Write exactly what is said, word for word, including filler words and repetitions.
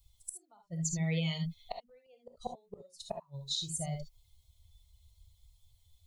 Some muffins, Marianne, and bring in the cold roast fowl, she said.